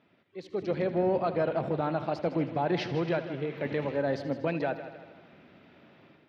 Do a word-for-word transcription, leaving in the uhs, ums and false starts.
इसको जो है वो अगर खुदा न खास्ता कोई बारिश हो जाती है, गड्ढे वगैरह इसमें बन जाते हैं,